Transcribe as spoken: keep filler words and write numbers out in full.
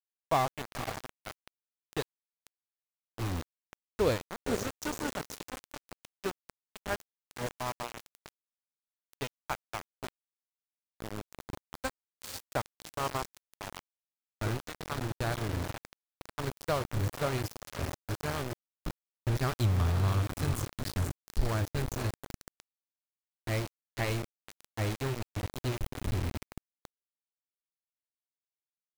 发现它，嗯，对，可是就是很奇怪，就开始我妈妈先看到，嗯，想妈妈，反正就是他们家人，他们教育教育，好像很想隐瞒嘛，甚至不想出来，甚至还还还用一些